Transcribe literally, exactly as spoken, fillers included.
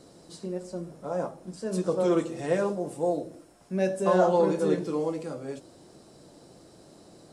Misschien echt zo'n... Ah ja, het zit natuurlijk helemaal vol. Met uh, elektronica weer.